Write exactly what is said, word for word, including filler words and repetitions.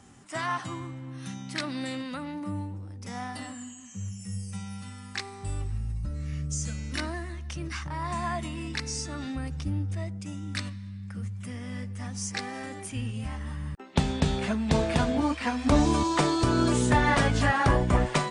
Tahu itu memang mudah, semakin hari semakin pedih, ku tetap setia. Kamu, kamu, kamu saja